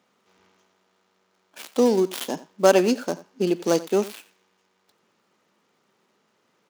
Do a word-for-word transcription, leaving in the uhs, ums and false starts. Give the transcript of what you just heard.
что лучше, барвиха или платеж?